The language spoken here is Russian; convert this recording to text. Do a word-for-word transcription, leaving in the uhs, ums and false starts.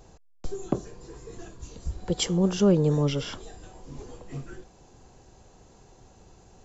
почему джой не можешь